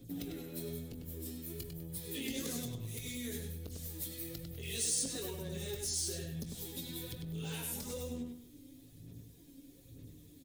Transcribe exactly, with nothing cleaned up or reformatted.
You don't hear it's settled and set. Life will